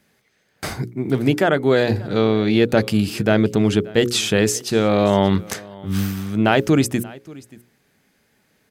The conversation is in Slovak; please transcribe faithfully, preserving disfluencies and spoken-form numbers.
V Nikarague je takých, dajme tomu, že päť šesť najturistických